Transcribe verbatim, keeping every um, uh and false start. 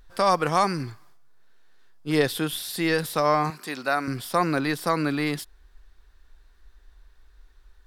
til Abraham. Jesus sa til dem, sannelig, sannelig,